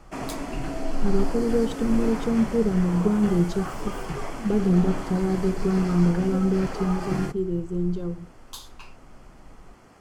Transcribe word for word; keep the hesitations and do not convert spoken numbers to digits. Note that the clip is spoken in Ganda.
Abakubi b'ekitongole ky'omupiira mu ggwanga ekya FIFA bagenda ku ttabaala ly'eggwanga nga balambula ttiimu z'omupiira ez'enjawulo.